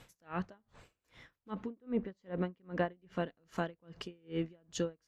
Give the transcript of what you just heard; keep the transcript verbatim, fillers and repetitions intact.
stata, ma appunto mi piacerebbe anche magari di fare, fare qualche viaggio